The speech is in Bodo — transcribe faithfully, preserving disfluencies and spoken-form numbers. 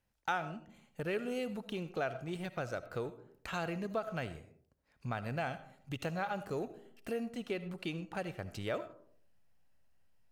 आं रेलवे बुकिं क्लार्कनि हेफाजाबखौ थारैनो बाख्नायो, मानोना बिथाङा आंखौ ट्रेन टिकेट बुकिं फारिखान्थियाव